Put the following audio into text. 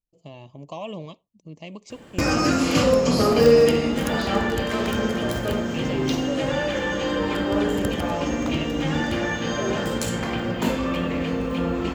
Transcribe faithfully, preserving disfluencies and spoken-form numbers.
Ờ, hông có luôn á, tôi thấy bức xúc ghê. Nghĩ sao?